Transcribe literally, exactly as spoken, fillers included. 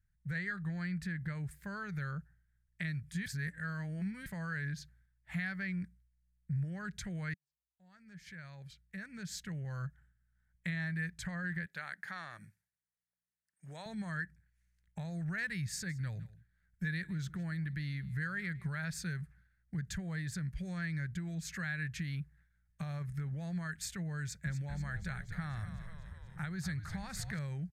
they are going to go further and do it, or as far as having more toys on the shelves in the store and at Target dot com. Walmart already signaled that it was going to be very aggressive with toys, employing a dual strategy of the Walmart stores and Walmart dot com. I was in Costco